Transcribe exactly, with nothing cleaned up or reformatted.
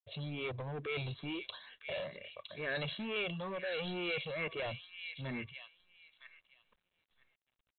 في هو اللي فيه آه يعني في اللي هو هي فئات يعني من